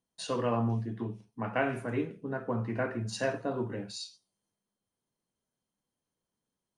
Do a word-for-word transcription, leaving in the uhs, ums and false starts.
sobre la multitud, matant i ferint una quantitat incerta d'obrers.